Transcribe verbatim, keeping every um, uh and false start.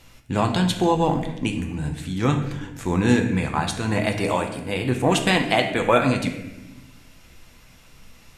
London sporvogn nitten hundrede og fire, fundet med resterne af det originale forspand, al berøring af de